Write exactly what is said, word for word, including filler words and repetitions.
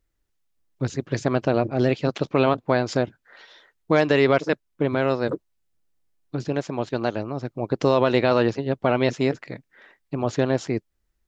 Pues sí, precisamente la alergia y otros problemas pueden ser, pueden derivarse primero de cuestiones emocionales, ¿no? O sea, como que todo va ligado, y así, ya para mí así es que emociones y